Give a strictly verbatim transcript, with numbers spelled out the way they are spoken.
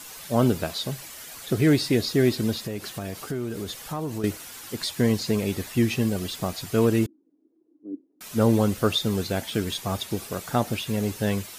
on the vessel. So here we see a series of mistakes by a crew that was probably experiencing a diffusion of responsibility. No one person was actually responsible for accomplishing anything.